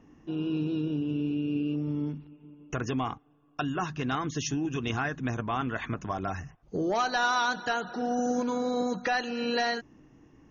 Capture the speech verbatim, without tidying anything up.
तर्जमा, अल्लाह के नाम से शुरू जो निहायत मेहरबान रहमत वाला है। वला तकूनू कल्ल